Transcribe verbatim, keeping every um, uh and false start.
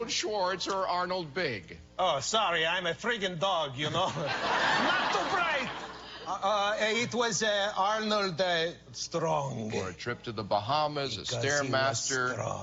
Schwartz or Arnold Big? Oh, sorry, I'm a friggin' dog, you know. Not too bright. Uh, uh, it was uh, Arnold uh, Strong. For a trip to the Bahamas, because a Stairmaster.